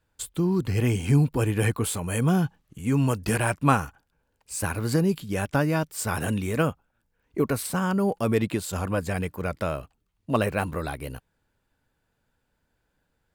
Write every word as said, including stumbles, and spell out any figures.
यस्तो धेरै हिउँ परिरहेको समयमा यो मध्यरातमा सार्वजनिक यातायात साधन लिएर एउटा सानो अमेरिकी सहरमा जाने कुरा त मलाई राम्रो लागेन।